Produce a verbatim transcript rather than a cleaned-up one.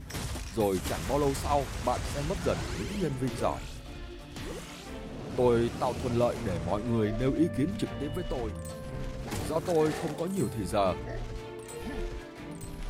Rồi chẳng bao lâu sau, bạn sẽ mất dần những nhân viên giỏi. Tôi tạo thuận lợi để mọi người nêu ý kiến trực tiếp với tôi. Do tôi không có nhiều thời giờ.